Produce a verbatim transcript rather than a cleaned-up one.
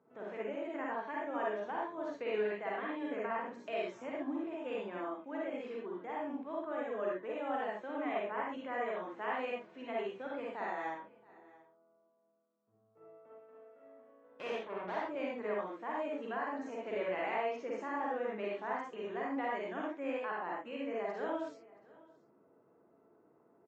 Fede trabajando a los bajos, pero el tamaño de Barnes, el ser muy pequeño, puede dificultar un poco el golpeo a la zona hepática de González, finalizó Quezada. El combate entre González y Barnes se celebrará este sábado en Belfast, Irlanda del Norte, a partir de las dos.